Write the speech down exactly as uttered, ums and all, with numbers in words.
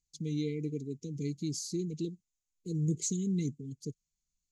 इसमें ये ऐड कर देते हैं भाई कि इससे मतलब नुकसान नहीं पहुंच सकता।